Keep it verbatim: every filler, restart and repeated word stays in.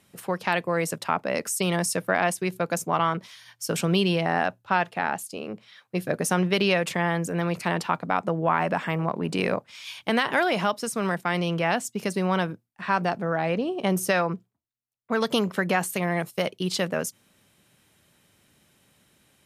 four categories of topics. You know, so for us, we focus a lot on social media, podcasting. We focus on video trends, and then we kind of talk about the why behind what we do. And that really helps us when we're finding guests because we want to have that variety. And so we're looking for guests that are going to fit each of those.